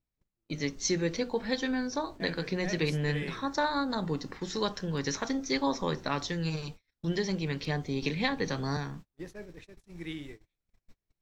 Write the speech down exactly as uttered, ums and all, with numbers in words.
이제 집을 테이크업 해주면서 내가 걔네 집에 있는 하자나 뭐 이제 보수 같은 거 이제 사진 찍어서 이제 나중에 문제 생기면 걔한테 얘기를 해야 되잖아.